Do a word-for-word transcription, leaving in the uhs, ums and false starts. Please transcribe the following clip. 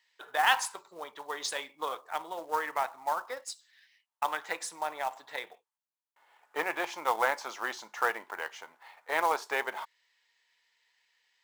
That's the point to where you say, look, I'm a little worried about the markets. I'm going to take some money off the table. In addition to Lance's recent trading prediction, analyst David